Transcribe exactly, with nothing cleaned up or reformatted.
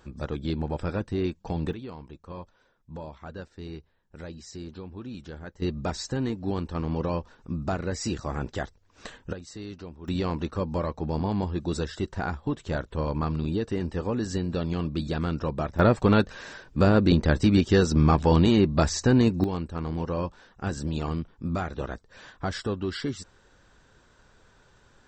برای موافقت کنگره آمریکا با هدف رئیس جمهوری جهت بستن گوانتانامو را بررسی خواهند کرد. رئیس جمهوری آمریکا باراک اوباما ماه گذشته تعهد کرد تا ممنوعیت انتقال زندانیان به یمن را برطرف کند و به این ترتیب یکی از موانع بستن گوانتانامو را از میان بردارد. هشتاد و شش